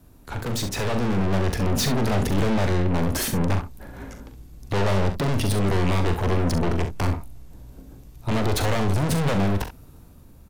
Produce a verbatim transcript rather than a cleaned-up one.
가끔씩 제가 듣는 음악을 듣는 친구들한테 이런 말을 많이 듣습니다. 너가 어떤 기준으로 음악을 고르는지 모르겠다. 아마도 저랑 상상과 많이